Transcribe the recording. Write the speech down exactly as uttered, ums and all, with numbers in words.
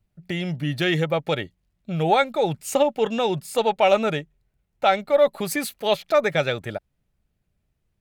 Team ବିଜୟୀ ହେବା ପରେ ନୋଆଙ୍କ ଉତ୍ସାହପୂର୍ଣ୍ଣ ଉତ୍ସବ ପାଳନରେ ତାଙ୍କର ଖୁସି ସ୍ପଷ୍ଟ ଦେଖାଯାଉଥିଲା।